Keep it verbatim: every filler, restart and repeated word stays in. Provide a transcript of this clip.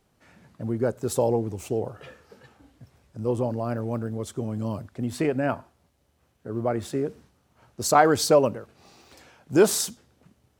And we've got this all over the floor. And those online are wondering what's going on. Can you see it now? Everybody see it? The Cyrus cylinder. This